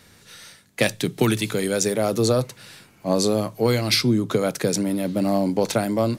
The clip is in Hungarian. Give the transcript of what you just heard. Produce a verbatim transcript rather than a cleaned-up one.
kettő politikai vezéráldozat, az olyan súlyú következmény ebben a botrányban,